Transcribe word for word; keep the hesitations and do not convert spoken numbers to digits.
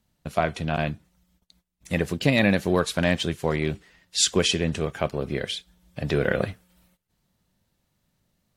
the five two nine. And if we can, and if it works financially for you, squish it into a couple of years and do it early.